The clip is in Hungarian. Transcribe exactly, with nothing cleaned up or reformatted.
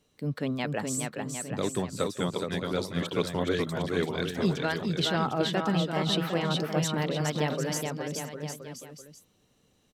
könnyebb lesz. Könnyebb lesz. De automatizált folyamatok nélkül lesz, nem is tudsz már végigmenni. Így van, így is a betanítási folyamatot azt már nagyjából össze.